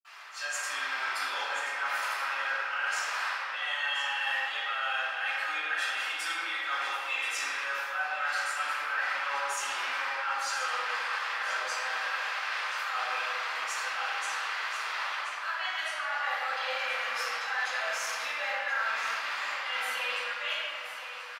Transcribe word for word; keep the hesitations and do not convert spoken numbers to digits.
just to, to open the camera for the other class. And yeah, but I could actually, it took me a couple of minutes in the webinars and stuff, but I can always see the program, so that was kind of how it crystallized. I'm in this part that we're getting to touch us. You and um, and say for me.